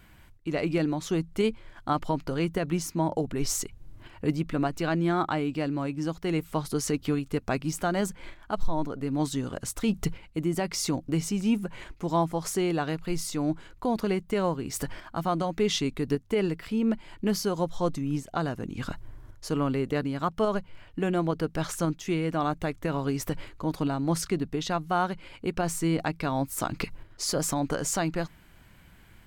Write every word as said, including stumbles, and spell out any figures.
Il a également souhaité un prompt rétablissement aux blessés. Le diplomate iranien a également exhorté les forces de sécurité pakistanaises à prendre des mesures strictes et des actions décisives pour renforcer la répression contre les terroristes afin d'empêcher que de tels crimes ne se reproduisent à l'avenir. Selon les derniers rapports, le nombre de personnes tuées dans l'attaque terroriste contre la mosquée de Peshawar est passé à quarante-cinq. soixante-cinq personnes